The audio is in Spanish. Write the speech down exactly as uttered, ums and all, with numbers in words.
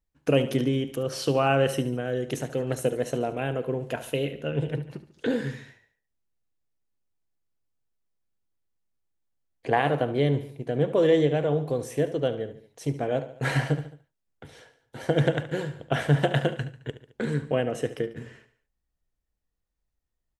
Tranquilito, suave, sin nadie, quizás con una cerveza en la mano, con un café también. Claro, también. Y también podría llegar a un concierto también, sin pagar. Bueno, si es que...